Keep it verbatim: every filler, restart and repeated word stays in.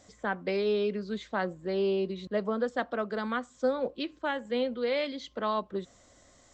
saberes, os fazeres, levando essa programação e fazendo eles próprios